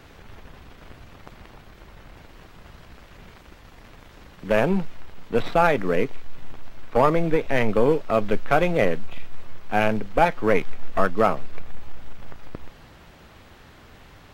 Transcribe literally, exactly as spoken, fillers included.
Then the side rake, forming the angle of the cutting edge, and back rake are ground.